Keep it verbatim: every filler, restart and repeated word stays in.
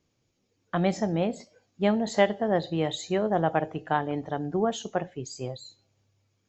A més a més, hi ha una certa desviació de la vertical entre ambdues superfícies.